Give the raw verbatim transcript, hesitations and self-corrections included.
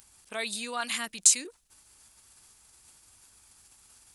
But are you unhappy too?